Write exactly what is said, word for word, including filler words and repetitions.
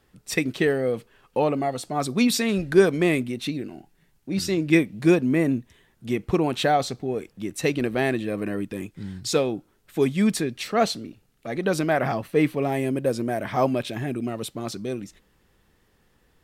taking care of all of my responsibilities. We've seen good men get cheated on. We've mm. seen get good men get put on child support, get taken advantage of and everything. Mm. So for you to trust me, like it doesn't matter how faithful I am, it doesn't matter how much I handle my responsibilities.